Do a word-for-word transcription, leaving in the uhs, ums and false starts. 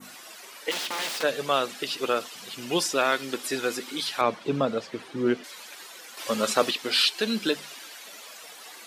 Ich weiß ja immer, ich oder ich muss sagen, beziehungsweise ich habe immer das Gefühl, und das habe ich bestimmt